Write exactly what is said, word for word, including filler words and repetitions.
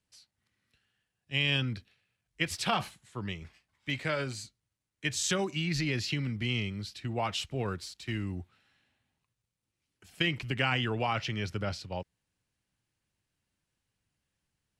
And it's tough for me because it's so easy as human beings to watch sports to think the guy you're watching is the best of all.